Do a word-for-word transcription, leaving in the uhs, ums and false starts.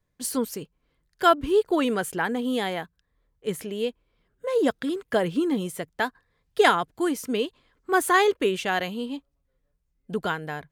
پرسوں سے کبھی کوئی مسئلہ نہیں آیا، اس لیے میں یقین کر ہی نہیں سکتا کہ آپ کو اس میں مسائل پیش آ رہے ہیں۔ (دکاندار)